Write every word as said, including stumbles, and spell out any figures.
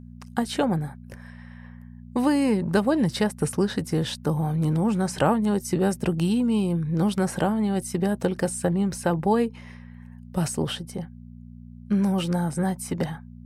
О чем она? Вы довольно часто слышите, что не нужно сравнивать себя с другими, нужно сравнивать себя только с самим собой. Послушайте, нужно знать себя.